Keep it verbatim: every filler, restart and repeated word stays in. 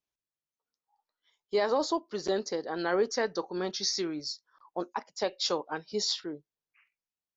He has also presented and narrated documentary series on architecture and history.